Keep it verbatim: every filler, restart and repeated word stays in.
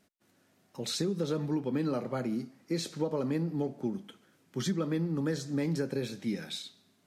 El seu desenvolupament larvari és probablement molt curt, possiblement només menys de tres dies.